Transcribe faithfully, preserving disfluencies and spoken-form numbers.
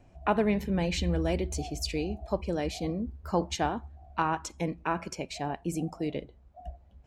Other information related to history, population, culture, art and architecture is included.